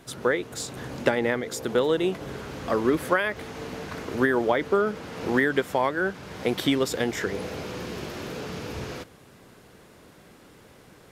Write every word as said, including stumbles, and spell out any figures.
brakes, dynamic stability, a roof rack, rear wiper, rear defogger, and keyless entry.